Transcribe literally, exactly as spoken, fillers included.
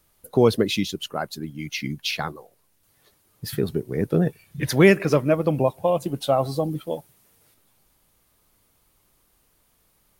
Of course, make sure you subscribe to the YouTube channel. This feels a bit weird, doesn't it? It's weird because I've never done Block Party with trousers on before.